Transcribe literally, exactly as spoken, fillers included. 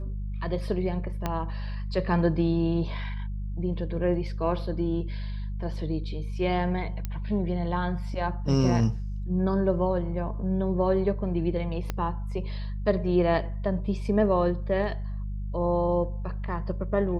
Adesso lui anche sta cercando di, di introdurre il discorso di trasferirci insieme e proprio mi viene l'ansia perché Mm. non lo voglio, non voglio condividere i miei spazi. Per dire, tantissime volte ho paccato proprio a lui